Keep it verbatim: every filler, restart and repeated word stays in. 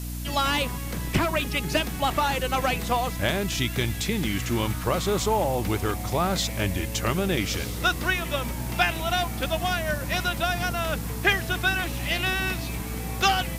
Life, courage exemplified in a racehorse. And she continues to impress us all with her class and determination. The three of them battle it out to the wire in the Diana. Here's the finish. It is the